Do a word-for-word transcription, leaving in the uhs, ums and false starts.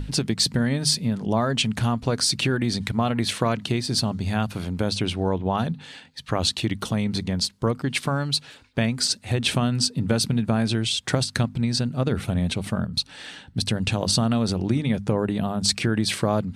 of experience in large and complex securities and commodities fraud cases on behalf of investors worldwide. He's prosecuted claims against brokerage firms, banks, hedge funds, investment advisors, trust companies, and other financial firms. Mister Intellisano is a leading authority on securities fraud